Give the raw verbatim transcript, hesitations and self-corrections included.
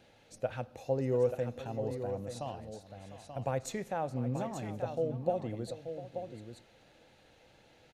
that had polyurethane panels down the sides. And by two thousand nine, the whole body was